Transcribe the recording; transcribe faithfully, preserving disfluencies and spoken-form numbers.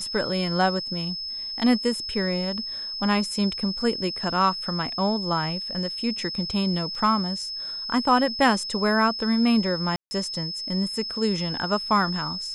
desperately in love with me, and at this period, when I seemed completely cut off from my old life and the future contained no promise, I thought it best to wear out the remainder of my existence in the seclusion of a farmhouse.